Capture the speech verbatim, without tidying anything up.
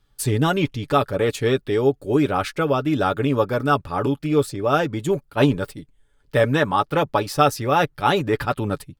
સેનાની ટીકા કરે છે તેઓ કોઈ રાષ્ટ્રવાદી લાગણી વગરના ભાડૂતીઓ સિવાય બીજું કંઈ નથી. તેમને માત્ર પૈસા સિવાય કાંઈ દેખાતું નથી.